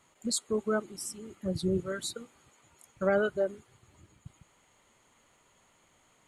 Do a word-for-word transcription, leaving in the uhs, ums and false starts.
This program is seen as universal rather than